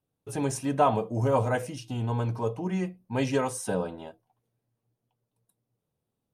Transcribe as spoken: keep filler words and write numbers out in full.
цими слідами у географічній номенклатурі межі розселення.